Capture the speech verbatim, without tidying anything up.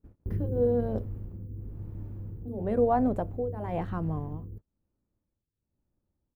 คือหนูไม่รู้ว่าหนูจะพูดอะไรอะค่ะหมอ